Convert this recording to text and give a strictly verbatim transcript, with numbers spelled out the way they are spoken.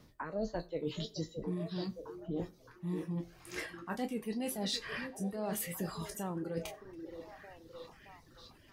арван сард яг эхэлж ирсэн. Тийм. Одоо тийм тэрнээс хойш зөндөө бас хэсэг хугацаа өнгөрөөд